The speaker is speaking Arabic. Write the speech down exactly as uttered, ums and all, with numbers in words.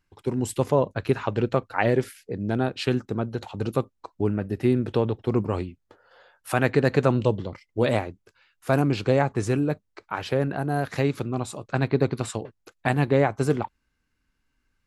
دكتور مصطفى، اكيد حضرتك عارف ان انا شلت ماده حضرتك والمادتين بتوع دكتور ابراهيم. فانا كده كده مدبلر وقاعد. فانا مش جاي اعتذر لك عشان انا خايف ان انا اسقط، انا كده كده ساقط. انا جاي اعتذر لك.